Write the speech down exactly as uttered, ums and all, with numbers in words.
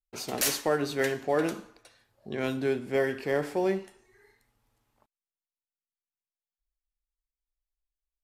So this part is very important. You want to do it very carefully.